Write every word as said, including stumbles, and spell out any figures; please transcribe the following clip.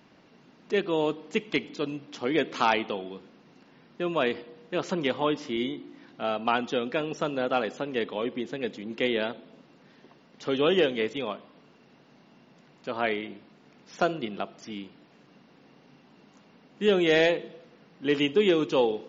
一個積極進取嘅態度啊，因為一個新嘅開始，誒萬象更新啊，帶嚟新嘅改變、新嘅轉機啊。除咗一樣嘢之外，就係、是、新年立志呢樣嘢，年年都要做，